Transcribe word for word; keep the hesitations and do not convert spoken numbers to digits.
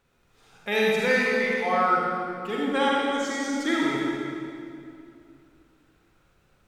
And today we are getting back into season two.